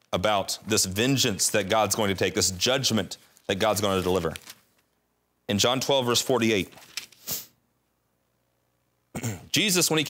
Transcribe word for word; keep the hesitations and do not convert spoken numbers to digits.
about this vengeance that God's going to take, this judgment that God's going to deliver. In John twelve, verse forty-eight, Jesus, when he